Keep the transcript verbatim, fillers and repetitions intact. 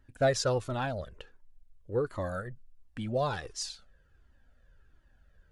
Make thyself an island. Work hard. Be wise.